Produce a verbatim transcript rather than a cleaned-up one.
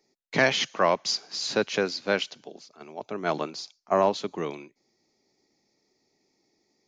Cash crops such as vegetables and watermelons are also grown.